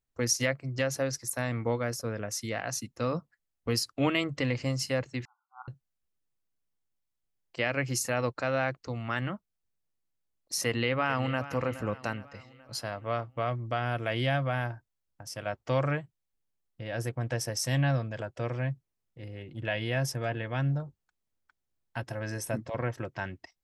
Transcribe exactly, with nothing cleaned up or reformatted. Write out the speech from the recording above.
pues ya que ya sabes que está en boga esto de las I As y todo, pues una inteligencia artificial que ha registrado cada acto humano se eleva a una torre flotante. O sea, va, va, va, la I A va hacia la torre. Eh, haz de cuenta esa escena donde la torre eh, y la I A se va elevando a través de esta torre flotante.